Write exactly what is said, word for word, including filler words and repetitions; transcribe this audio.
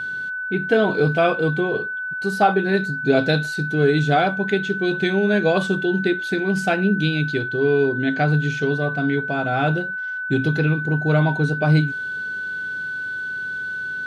Então, eu tá, eu tô, tu sabe, né? Tu, até tu citou aí já, é porque tipo, eu tenho um negócio, eu tô um tempo sem lançar ninguém aqui. Eu tô, minha casa de shows, ela tá meio parada, e eu tô querendo procurar uma coisa para